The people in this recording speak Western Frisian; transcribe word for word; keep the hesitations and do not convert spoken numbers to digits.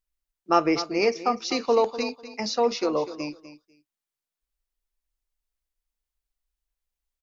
mar wist neat fan psychology en sosjology.